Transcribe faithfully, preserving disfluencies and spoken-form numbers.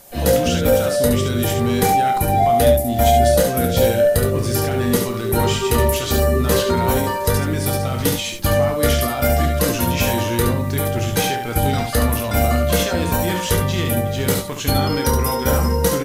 Od dłuższego czasu myśleliśmy, jak upamiętnić stulecie odzyskania niepodległości przez nasz kraj. Chcemy zostawić trwały ślad tych, którzy dzisiaj żyją, tych, którzy dzisiaj pracują w samorządach. Dzisiaj jest pierwszy dzień, gdzie rozpoczynamy program, który